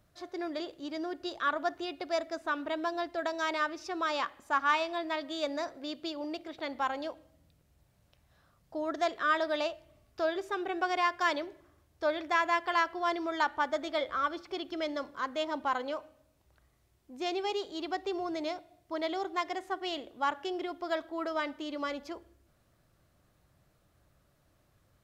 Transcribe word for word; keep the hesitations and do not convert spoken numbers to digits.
വർഷത്തിനുള്ളിൽ ഇരുന്നൂറ്റി അറുപത്തിയെട്ട് പേർക്ക് സംരംഭങ്ങൾ തുടങ്ങാൻ ആവശ്യമായ സഹായങ്ങൾ നൽകിയെന്ന് വി പി ഉണ്ണികൃഷ്ണൻ പറഞ്ഞു. കൂടുതൽ ആളുകളെ തൊഴിൽ സംരംഭകരാക്കാനും തൊഴിൽദാതാക്കളാക്കുവാനുമുള്ള പദ്ധതികൾ ആവിഷ്കരിക്കുമെന്നും അദ്ദേഹം പറഞ്ഞു. ജനുവരി ഇരുപത്തിമൂന്നിന് പുനലൂർ നഗരസഭയിൽ വർക്കിംഗ് ഗ്രൂപ്പുകൾ കൂടുവാൻ തീരുമാനിച്ചു.